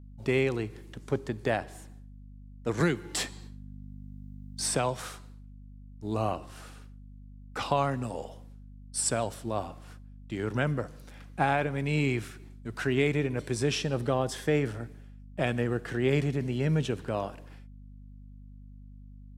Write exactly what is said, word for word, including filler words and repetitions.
daily to put to death the root, self-love, carnal self-love. Do you remember? Adam and Eve were created in a position of God's favor, and they were created in the image of God.